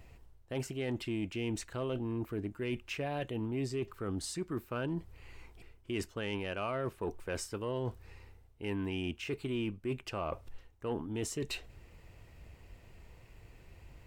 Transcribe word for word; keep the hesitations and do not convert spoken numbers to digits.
Thanks again to James Cullinan for the great chat and music from Superfun. He is playing at our folk festival in the Chickadee Big Top. Don't miss it.